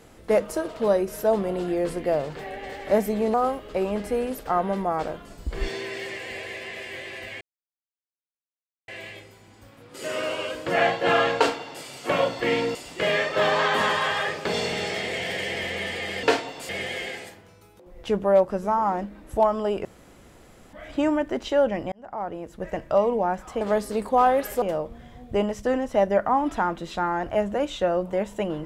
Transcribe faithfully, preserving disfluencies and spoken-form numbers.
that took place so many years ago as the young A and T's alma mater. Jabril Kazan, formerly humored the children in the audience with an ode while University choir sang. Then the students had their own time to shine as they showed their singing